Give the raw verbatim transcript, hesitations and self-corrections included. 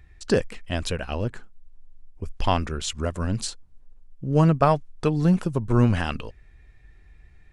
"Stick," answered Alec, with ponderous reverence. "One about the length of a broom handle."